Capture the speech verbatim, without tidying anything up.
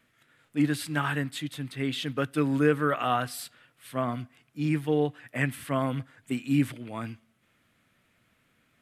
Lead us not into temptation, but deliver us from evil and from the evil one.